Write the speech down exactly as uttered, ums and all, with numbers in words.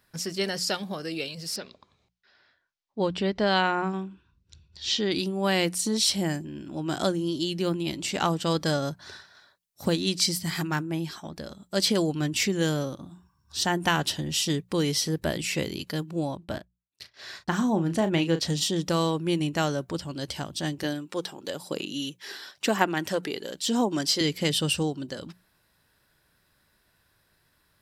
时间的生活的原因是什么？我觉得啊，是因为之前我们二零一六年去澳洲的回忆其实还蛮美好的，而且我们去了三大城市，布里斯本、雪梨跟墨尔本，然后我们在每个城市都面临到了不同的挑战跟不同的回忆，就还蛮特别的。之后我们其实可以说说我们的